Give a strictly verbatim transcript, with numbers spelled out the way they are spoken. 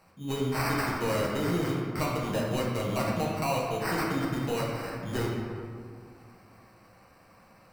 E A sixty-four, this is a company that works on much more powerful systems before you.